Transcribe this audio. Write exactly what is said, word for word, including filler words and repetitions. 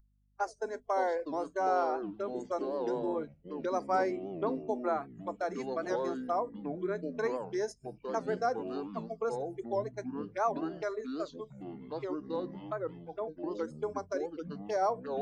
A Sanepar, nós já estamos anunciando hoje que ela vai não cobrar sua tarifa, né, mensal durante três meses. Na verdade, a cobrança simbólica é legal, porque a legislação é um pagamento. Então, vai ser uma tarifa de real.